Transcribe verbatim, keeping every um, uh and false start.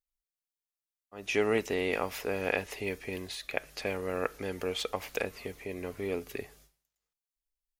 Majority of the Ethiopian Skater were members of the Ethiopian nobility.